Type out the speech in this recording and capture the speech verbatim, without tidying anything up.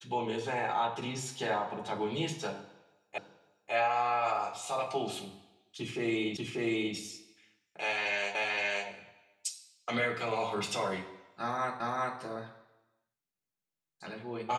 bom mesmo é a atriz que é a protagonista, é a Sarah Paulson, que fez, que fez é, é, American Horror Story. Ah, ah, tá. Ela é boa, hein?